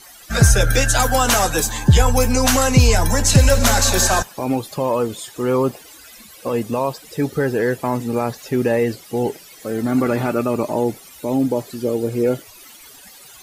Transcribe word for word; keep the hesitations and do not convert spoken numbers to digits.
I said, bitch, I want all this. Young with new money, I'm rich and obnoxious. I almost thought I was screwed. I'd lost two pairs of earphones in the last two days, but I remembered I had a lot of old phone boxes over here.